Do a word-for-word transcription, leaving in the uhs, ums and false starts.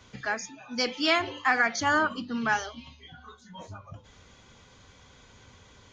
De pie, agachado y tumbado.